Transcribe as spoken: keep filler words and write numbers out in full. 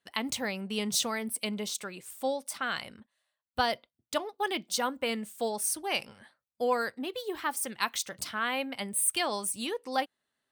entering the insurance industry full-time, but don't want to jump in full swing. Or maybe you have some extra time and skills you'd like